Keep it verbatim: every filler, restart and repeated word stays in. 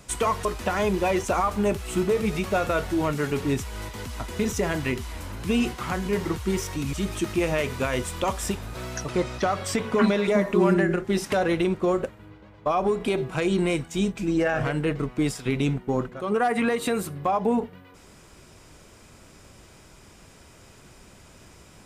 Stock for time guys, आपने सुबह भी जीता था टू हंड्रेड रुपीज, फिर से हंड्रेड थ्री हंड्रेड रुपीज की जीत चुके हैं गाइस टॉक्सिक। ओके टॉक्सिक को मिल गया टू हंड्रेड रुपीज का रिडीम कोड। बाबू के भाई ने जीत लिया hundred rupees redeem code. Congratulations बाबू।